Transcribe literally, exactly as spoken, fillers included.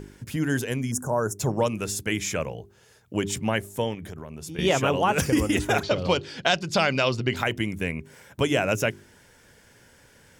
computers and these cars to run the space shuttle, which my phone could run the space yeah, shuttle. Yeah, my watch could run the space yeah, shuttle. But at the time, that was the big hyping thing. But yeah, that's actually...